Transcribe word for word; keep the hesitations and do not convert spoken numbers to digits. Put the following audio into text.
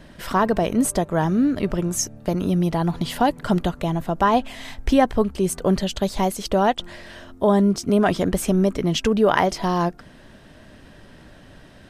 Frage bei Instagram. Übrigens, wenn ihr mir da noch nicht folgt, kommt doch gerne vorbei. pia punkt liest unterstrich heiße ich dort und nehme euch ein bisschen mit in den Studioalltag.